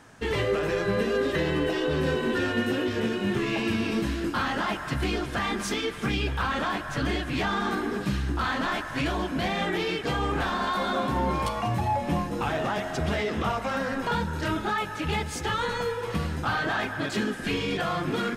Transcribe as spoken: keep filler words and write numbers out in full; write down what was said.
I like to feel fancy free, I like to live young, I like the old merry-go-round. I like to play lover, but don't like to get stung. I like my two feet on the